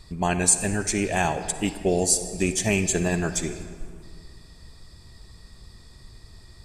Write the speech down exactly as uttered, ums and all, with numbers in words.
minus energy out equals the change in energy.